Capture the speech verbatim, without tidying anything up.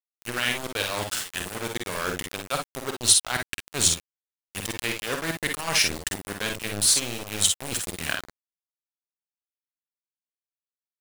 He rang the bell and ordered the guard to conduct the witness back to prison and to take every precaution to prevent him seeing his wife again.